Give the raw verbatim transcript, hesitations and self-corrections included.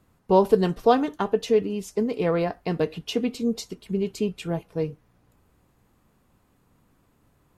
both in employment opportunities in the area and by contributing to the community directly.